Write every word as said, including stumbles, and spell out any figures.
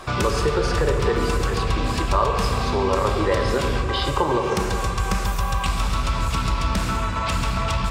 Les seves característiques principals són la rapidesa, així com la